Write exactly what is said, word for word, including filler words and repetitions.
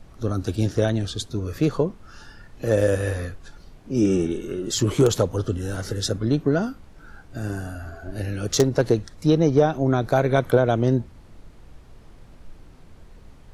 Durante quince años estuve fijo eh, y surgió esta oportunidad de hacer esa película eh, en el ochenta, que tiene ya una carga claramente